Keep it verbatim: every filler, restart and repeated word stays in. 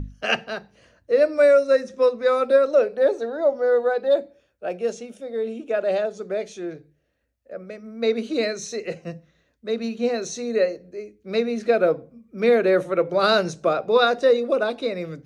Them mirrors ain't supposed to be on there. Look, there's the real mirror right there. I guess he figured he got to have some extra. Maybe he can't see. Maybe he can't see that. Maybe he's got a mirror there for the blind spot. Boy, I tell you what, I can't even